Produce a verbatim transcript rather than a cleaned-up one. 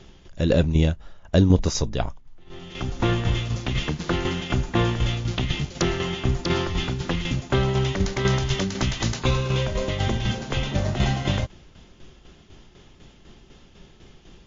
الأبنية المتصدعة.